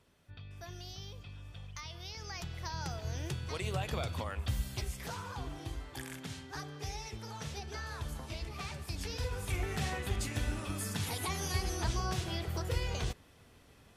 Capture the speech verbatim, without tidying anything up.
For me, I really like corn. What do you like about corn? It's corn. A big lump in nuts. It has the juice. It has the juice. I kind of like a more beautiful thing.